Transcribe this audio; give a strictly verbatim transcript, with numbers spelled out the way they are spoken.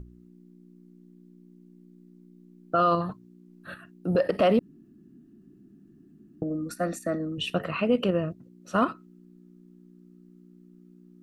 اه. ب- تقريبا مسلسل، مش فاكرة حاجة كده. صح.